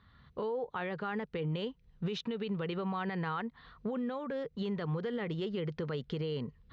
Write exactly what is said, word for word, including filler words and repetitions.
ஓ அழகான பெண்ணே, விஷ்ணுவின் வடிவமான நான் உன்னோடு இந்த முதல் அடியை எடுத்து வைக்கிறேன்.